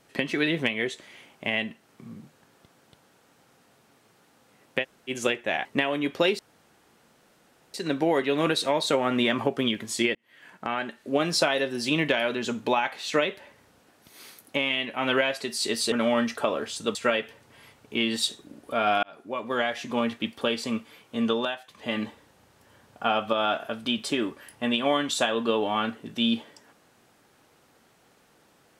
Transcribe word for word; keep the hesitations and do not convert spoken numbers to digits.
pinch it with your fingers and bend the beads like that. Now when you place it in the board, you'll notice also on the, I'm hoping you can see it, on one side of the Zener diode there's a black stripe, and on the rest it's, it's an orange color. So the stripe is uh, what we're actually going to be placing in the left pin of, uh, of D two, and the orange side will go on the